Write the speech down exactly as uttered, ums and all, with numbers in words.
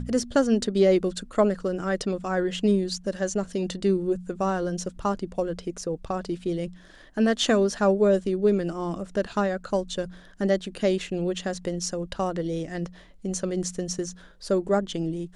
It is pleasant to be able to chronicle an item of Irish news that has nothing to do with the violence of party politics or party feeling, and that shows how worthy women are of that higher culture and education which has been so tardily and, in some instances, so grudgingly